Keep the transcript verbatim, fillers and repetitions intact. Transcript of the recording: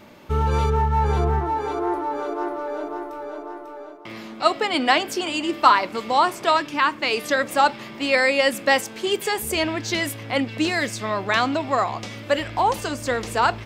Opened in nineteen eighty-five, the Lost Dog Cafe serves up the area's best pizza, sandwiches, and beers from around the world. But it also serves up